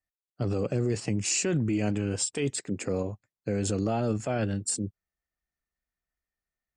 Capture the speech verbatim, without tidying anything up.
Although everything should be under the state's control, there is a lot of violence and